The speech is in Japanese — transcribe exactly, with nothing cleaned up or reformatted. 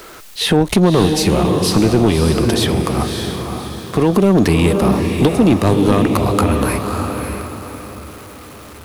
小規模なうちはそれでも良いのでしょうが、プログラムで言えばどこにバグがあるかわからない。